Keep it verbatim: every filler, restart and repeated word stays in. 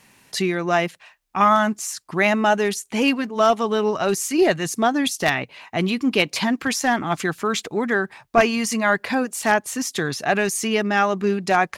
to your life. Aunts, grandmothers, they would love a little Osea this Mother's Day. And you can get ten percent off your first order by using our code SATSisters at osea malibu dot